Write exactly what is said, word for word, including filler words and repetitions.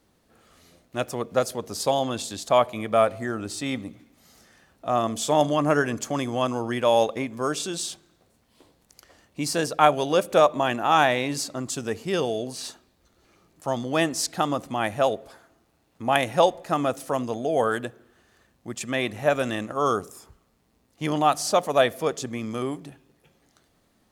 That's what, that's what the psalmist is talking about here this evening. Um, Psalm one twenty-one, we'll read all eight verses. He says, I will lift up mine eyes unto the hills, from whence cometh my help. My help cometh from the Lord, which made heaven and earth. He will not suffer thy foot to be moved.